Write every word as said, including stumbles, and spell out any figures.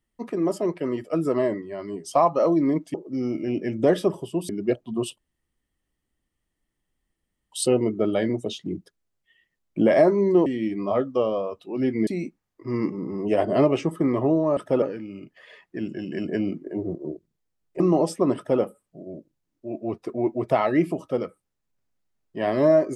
ممكن مثلا كان يتقال زمان، يعني صعب قوي ان انت ال- ال- الدرس الخصوصي اللي بياخدوا دروس خصوصية متدلعين وفاشلين. لانه النهارده تقولي ان انت م- يعني انا بشوف ان هو اختلق ال... ال... ال... ال... ال... انه اصلا اختلف و... و... وت- وتعريفه اختلف. يعني انا